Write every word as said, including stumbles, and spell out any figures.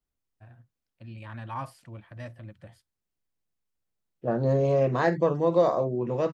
اللي يعني العصر والحداثة اللي بتحصل. يعني معاك برمجة أو لغات